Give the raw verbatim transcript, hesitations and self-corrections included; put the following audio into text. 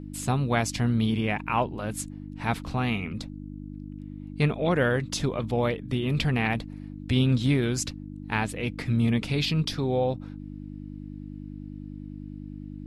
some Western media outlets have claimed. In order to avoid the Internet being used as a communication tool